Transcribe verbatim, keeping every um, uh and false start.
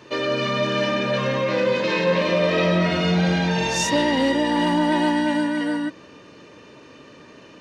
Será